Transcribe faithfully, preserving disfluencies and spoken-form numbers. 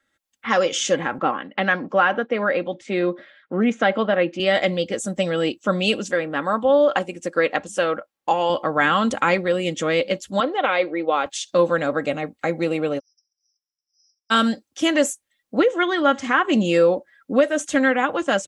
how it should have gone. And I'm glad that they were able to recycle that idea and make it something really, for me, it was very memorable. I think it's a great episode all around. I really enjoy it. It's one that I rewatch over and over again. I, I really, really, um, Candace, we've really loved having you with us to nerd out with us.